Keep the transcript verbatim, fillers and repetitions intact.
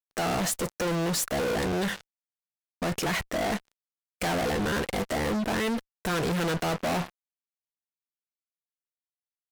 hitaasti tunnustellen voit lähteä kävelemään eteenpäin. Tää on ihana tapa